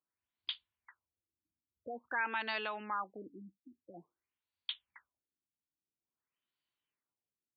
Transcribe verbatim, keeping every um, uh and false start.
taskama nyalawma gulɗum fuɗɗa.